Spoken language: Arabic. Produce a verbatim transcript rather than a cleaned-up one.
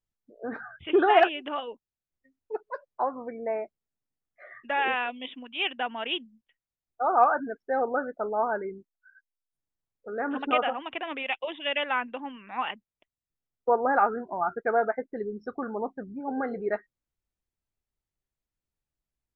سي السيد هو. أعوذ بالله. ده مش مدير، ده مريض. اه عقد نفسية والله بيطلعوها علينا. هما كده هما كده ما بيرقوش غير اللي عندهم عقد. والله العظيم اه على فكرة بقى بحس اللي بيمسكوا المناصب دي هما اللي بيرقوا.